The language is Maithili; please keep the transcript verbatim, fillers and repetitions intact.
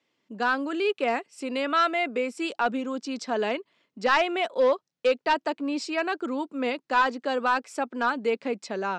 गाङ्गुलीकेँ सिनेमामे बेसी अभिरुचि छलनि जाहिमे ओ एकटा तकनीशियनक रूपमे काज करबाक सपना देखैत छलाह।